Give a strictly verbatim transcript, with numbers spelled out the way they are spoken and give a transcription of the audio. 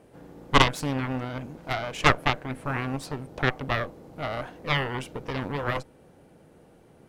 what I've seen on the uh, Shout Factory forums have talked about uh, errors, but they don't realize